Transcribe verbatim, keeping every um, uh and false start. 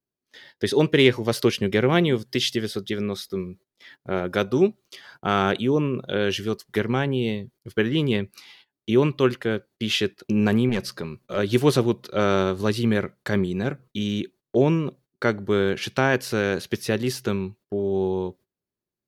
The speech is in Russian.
То есть он приехал в Восточную Германию в тысяча девятьсот девяностом году, и он живет в Германии, в Берлине, и он только пишет на немецком. Его зовут Владимир Каминер, и он как бы считается специалистом по